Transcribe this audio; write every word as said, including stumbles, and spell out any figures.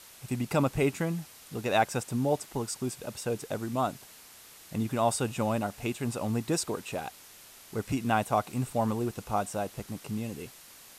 If you become a patron, you'll get access to multiple exclusive episodes every month. And you can also join our patrons-only Discord chat, where Pete and I talk informally with the Podside Picnic community.